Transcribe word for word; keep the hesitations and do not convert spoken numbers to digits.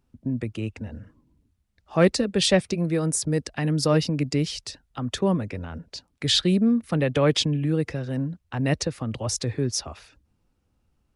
begegnen. Heute beschäftigen wir uns mit einem solchen Gedicht, Am Turme genannt, geschrieben von der deutschen Lyrikerin Annette von Droste-Hülshoff.